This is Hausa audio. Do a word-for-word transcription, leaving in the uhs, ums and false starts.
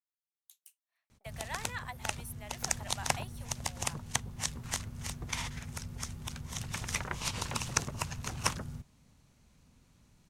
Daga ranar Alhamis na rufe karɓar aikin kowa.